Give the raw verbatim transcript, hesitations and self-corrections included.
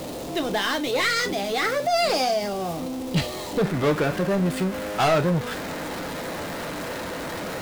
でもダメ、やめやめよ僕あったかいんですよ。ああでも